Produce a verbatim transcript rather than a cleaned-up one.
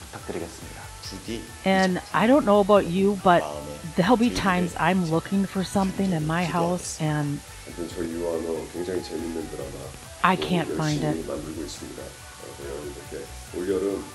부탁드리겠습니다. 부디. And I don't know about you, but there'll be times I'm looking for something in my house and I can't find it.